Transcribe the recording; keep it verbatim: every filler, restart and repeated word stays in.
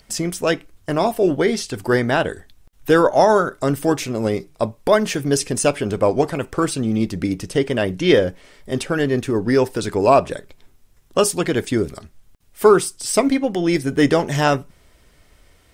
seems like an awful waste of gray matter. There are, unfortunately, a bunch of misconceptions about what kind of person you need to be to take an idea and turn it into a real physical object. Let's look at a few of them. First, some people believe that they don't have